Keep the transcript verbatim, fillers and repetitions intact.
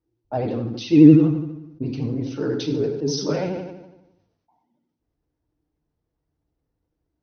Item two, we can refer to it this way.